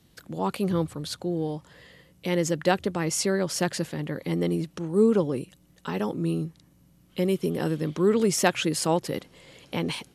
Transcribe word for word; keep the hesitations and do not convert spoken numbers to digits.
walking home from school and is abducted by a serial sex offender, and then he's brutally, I don't mean anything other than brutally sexually assaulted and